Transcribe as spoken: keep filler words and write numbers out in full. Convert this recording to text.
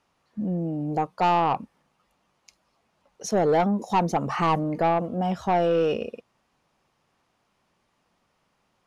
อืม แล้วก็ ส่วนเรื่องความสัมพันธ์ก็ไม่ค่อย